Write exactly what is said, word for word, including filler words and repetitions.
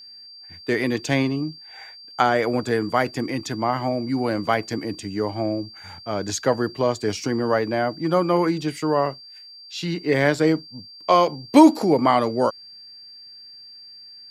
They're entertaining. I want to invite them into my home. You will invite them into your home. Uh, Discovery Plus, they're streaming right now. You don't know Egypt Sherrod? She has a, a buku amount of work.